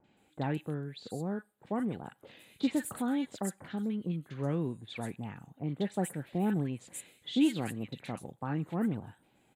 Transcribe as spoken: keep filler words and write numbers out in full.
diapers, or formula. She says clients are coming in droves right now, and just like her families, she's running into trouble buying formula.